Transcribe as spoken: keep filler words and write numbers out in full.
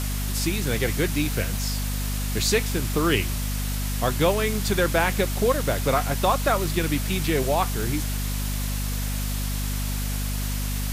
season. They got a good defense. They're six and three. Are going to their backup quarterback, but I, I thought that was going to be P J Walker. He's